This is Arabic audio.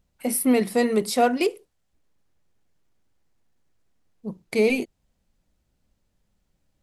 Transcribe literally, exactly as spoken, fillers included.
اسم الفيلم تشارلي. اوكي.